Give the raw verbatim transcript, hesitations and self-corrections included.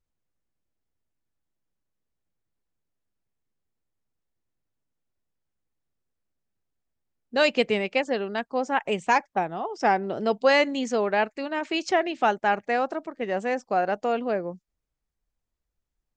No, y que tiene que ser una cosa exacta, ¿no? O sea, no, no puede ni sobrarte una ficha ni faltarte otra porque ya se descuadra todo el juego.